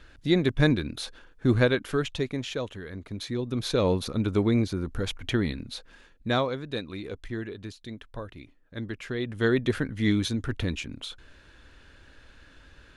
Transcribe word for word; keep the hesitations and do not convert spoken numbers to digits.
The Independents, who had at first taken shelter and concealed themselves under the wings of the Presbyterians, now evidently appeared a distinct party, and betrayed very different views and pretensions.